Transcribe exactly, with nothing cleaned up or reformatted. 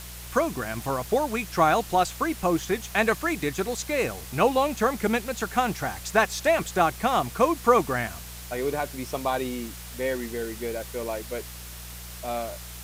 Program for a four-week trial plus free postage and a free digital scale. No long-term commitments or contracts. That's Stamps dot com, code PROGRAM. Like, it would have to be somebody very, very good, I feel like. But uh,